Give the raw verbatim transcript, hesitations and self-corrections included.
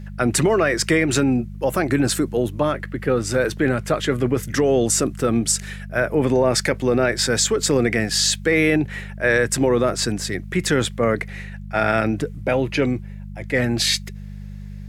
And tomorrow night's games, and well, thank goodness football's back, because uh, it's been a touch of the withdrawal symptoms uh, over the last couple of nights. Uh, Switzerland against Spain. Uh, tomorrow that's in Saint Petersburg. And Belgium against